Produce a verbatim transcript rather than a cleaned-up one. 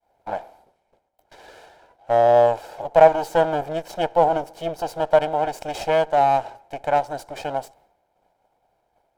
Ne. E, opravdu jsem vnitřně pohnut tím, co jsme tady mohli slyšet a ty krásné zkušenosti.